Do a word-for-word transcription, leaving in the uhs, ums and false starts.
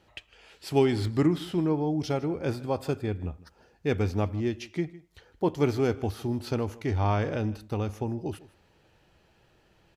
Svoji z brusu novou řadu S dvacet jedna. Je bez nabíječky, potvrzuje posun cenovky high-end telefonů